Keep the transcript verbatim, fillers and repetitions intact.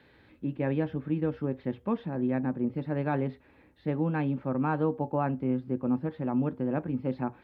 y que había sufrido su exesposa, Diana, princesa de Gales, según ha informado poco antes de conocerse la muerte de la princesa